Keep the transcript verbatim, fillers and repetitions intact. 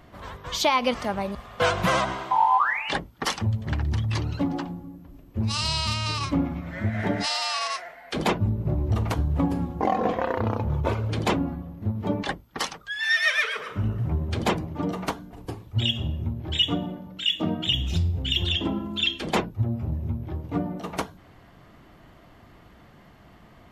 Sägertöveini.